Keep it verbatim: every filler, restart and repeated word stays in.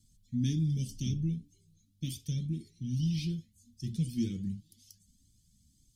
mène mortable, partable, lige et corvéable.